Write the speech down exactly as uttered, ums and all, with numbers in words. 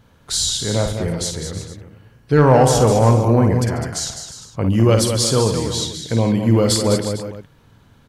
in Afghanistan. There are also ongoing attacks on U S facilities and on the U S led